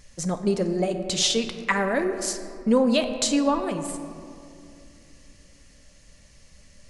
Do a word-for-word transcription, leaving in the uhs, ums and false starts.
Does not need a leg to shoot arrows, nor yet two eyes.